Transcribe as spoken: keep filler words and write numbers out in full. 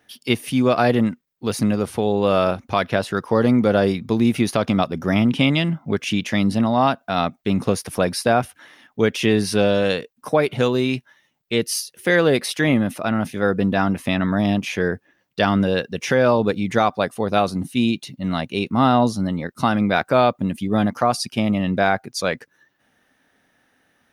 if you, I didn't listen to the full uh, podcast recording, but I believe he was talking about the Grand Canyon, which he trains in a lot, uh, being close to Flagstaff, which is uh, quite hilly. It's fairly extreme. If I don't know if you've ever been down to Phantom Ranch or down the, the trail, but you drop like four thousand feet in like eight miles and then you're climbing back up. And if you run across the canyon and back, it's like